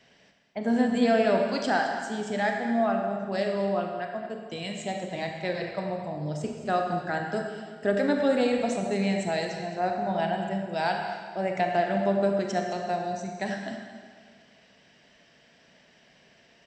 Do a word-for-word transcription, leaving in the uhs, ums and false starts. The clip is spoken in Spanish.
Entonces digo yo, pucha, si hiciera como algún juego o alguna competencia que tenga que ver como con música o con canto, creo que me podría ir bastante bien, ¿sabes? Me han dado como ganas de jugar o de cantar un poco, escuchar tanta música.